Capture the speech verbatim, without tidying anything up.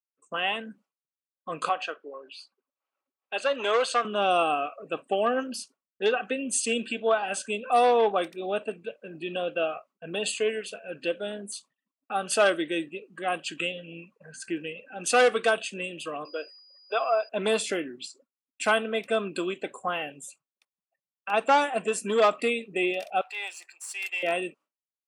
Clan on Contract Wars. As I noticed on the the forums, I've been seeing people asking, "Oh, like what the you know the administrators uh, difference?" I'm sorry if we got your game. Excuse me. I'm sorry if we got your names wrong, but the uh, administrators trying to make them delete the clans. I thought at this new update, they updated, as you can see, they added